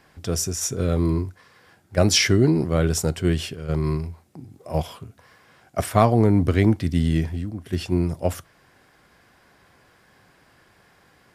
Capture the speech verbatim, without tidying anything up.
Das ist ähm, ganz schön, weil es natürlich ähm, auch Erfahrungen bringt, die die Jugendlichen oft